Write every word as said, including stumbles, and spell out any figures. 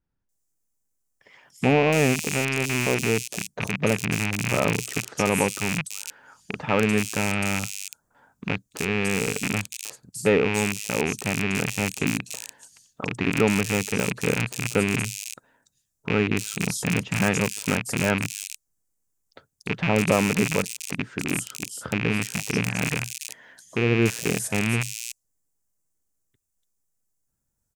ما هو آه، أنت فاهم لازم برضه ت تاخد بالك منهم بقى وتشوف طلباتهم، وتحاول إن أنت ما ت ما تضايقهمش أو تعمل مشاكل أو تجيب لهم مشاكل أو كده، هتفضل كويس وما بتعملش حاجة وبتسمع الكلام، وتحاول بقى أمّا تكبر تجيب فلوس وتخلّيهم مش محتاجين حاجة، كل ده بيفرق فاهمني؟